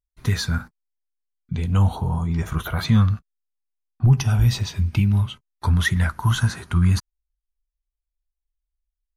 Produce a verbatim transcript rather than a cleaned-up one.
tristeza, de enojo y de frustración, muchas veces sentimos como si las cosas estuviesen